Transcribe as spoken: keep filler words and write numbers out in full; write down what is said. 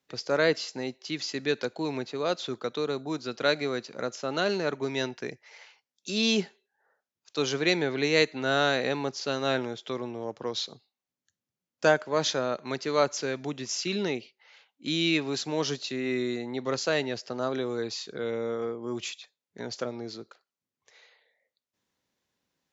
Постарайтесь найти в себе такую мотивацию, которая будет затрагивать рациональные аргументы и в то же время влиять на эмоциональную сторону вопроса. Так ваша мотивация будет сильной, и вы сможете, не бросая, не останавливаясь, э, выучить иностранный язык.